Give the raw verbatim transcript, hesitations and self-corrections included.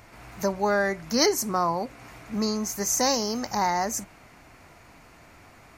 The word gizmo means the same as